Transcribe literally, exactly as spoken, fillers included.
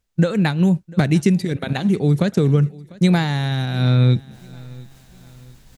đỡ nắng luôn. Bà đi trên thuyền mà nắng thì ôi quá trời luôn. Nhưng mà